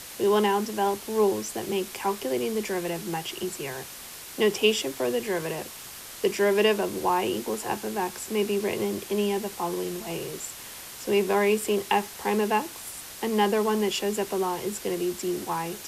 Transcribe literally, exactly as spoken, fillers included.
We will now develop rules that make calculating the derivative much easier. Notation for the derivative. The derivative of y equals f of x may be written in any of the following ways. So we've already seen f prime of x. Another one that shows up a lot is going to be dy